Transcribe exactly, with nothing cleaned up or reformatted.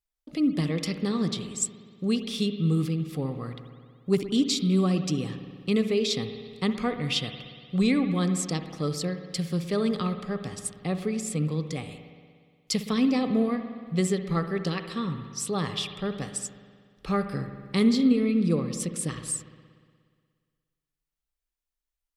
Developing better technologies, we keep moving forward. With each new idea, innovation, and partnership, we're one step closer to fulfilling our purpose every single day. To find out more, visit parker.com slash purpose. Parker, engineering your success.